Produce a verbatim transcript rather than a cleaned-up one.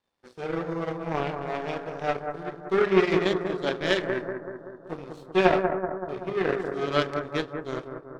Server I have thirty-eight inches I measured from the step to here so that I can get the